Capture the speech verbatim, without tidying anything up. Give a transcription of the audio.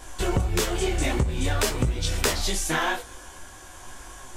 Do a million and we on rich, that's just how